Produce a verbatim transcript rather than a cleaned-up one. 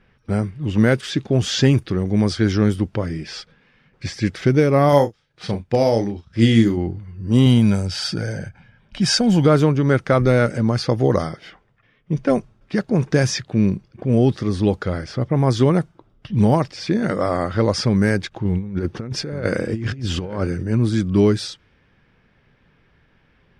né? Os médicos se concentram em algumas regiões do país. Distrito Federal, São Paulo, Rio, Minas, é, que são os lugares onde o mercado é, é mais favorável. Então, o que acontece com, com outros locais? Você vai para a Amazônia Norte, sim, a relação médico-habitantes é irrisória, menos de dois.